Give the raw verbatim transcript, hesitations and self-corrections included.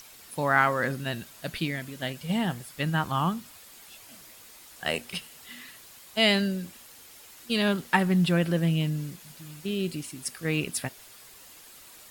four hours and then appear and be like, damn, it's been that long. Like, and you know, I've enjoyed living in D and D. D C's great. It's